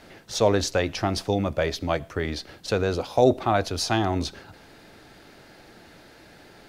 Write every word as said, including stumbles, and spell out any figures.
solid state transformer based mic pre's. So there's a whole palette of sounds.